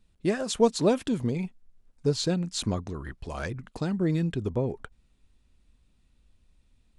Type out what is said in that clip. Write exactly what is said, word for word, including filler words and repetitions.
"Yes, what's left of me," the scented smuggler replied, clambering into the boat.